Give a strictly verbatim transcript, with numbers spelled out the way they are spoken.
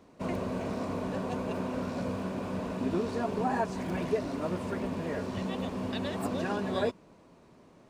You lose them glasses, you ain't getting another friggin' pair. I'm telling you right.